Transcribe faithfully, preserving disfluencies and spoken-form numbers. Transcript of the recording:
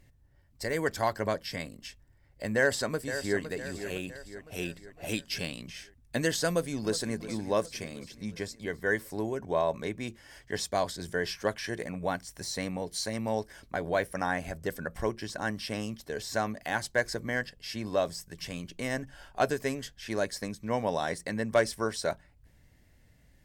Today we're talking about change. And there are some of you here that you hate, hate, hate change. And there's some of you listening that you love change. You just, you're very fluid, while maybe your spouse is very structured and wants the same old, same old. My wife and I have different approaches on change. There's some aspects of marriage she loves the change in. Other things, she likes things normalized, and then vice versa.